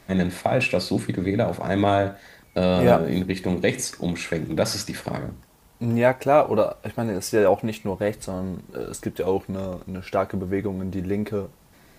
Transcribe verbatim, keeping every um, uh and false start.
einen falsch, dass so viele Wähler auf einmal Ja, äh, in Richtung rechts umschwenken? Das ist die Frage. ja klar, oder ich meine, es ist ja auch nicht nur rechts, sondern äh, es gibt ja auch eine, eine starke Bewegung in die Linke,